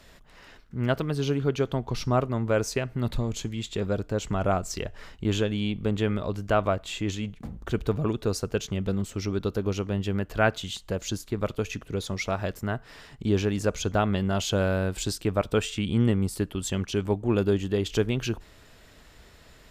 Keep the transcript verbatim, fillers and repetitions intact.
Natomiast jeżeli chodzi o tą koszmarną wersję, no to oczywiście Ver też ma rację. Jeżeli będziemy oddawać, jeżeli kryptowaluty ostatecznie będą służyły do tego, że będziemy tracić te wszystkie wartości, które są szlachetne, jeżeli zaprzedamy nasze wszystkie wartości innym instytucjom, czy w ogóle dojdzie do jeszcze większych